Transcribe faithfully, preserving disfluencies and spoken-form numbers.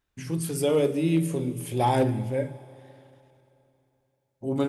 يشوط في الزاوية دي في ال- في العالي، فاهم؟ ومن